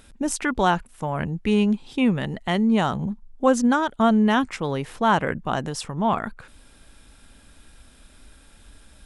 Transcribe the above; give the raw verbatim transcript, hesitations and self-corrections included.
Mister Blackthorne, being human and young, was not unnaturally flattered by this remark.